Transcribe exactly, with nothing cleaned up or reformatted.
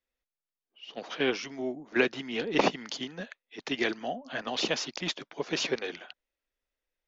Son frère jumeau Vladimir Efimkin est également un ancien cycliste professionnel.